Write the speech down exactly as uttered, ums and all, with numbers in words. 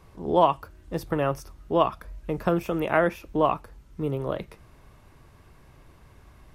Loch is pronounced loch and comes from the Irish loch, meaning lake.